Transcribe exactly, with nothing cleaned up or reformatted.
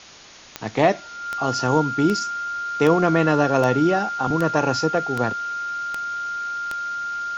Aquest, al segon pis, té una mena de galeria amb una terrasseta coberta.